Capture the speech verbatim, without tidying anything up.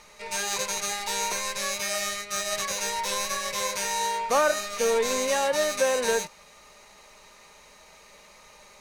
Corto y arbel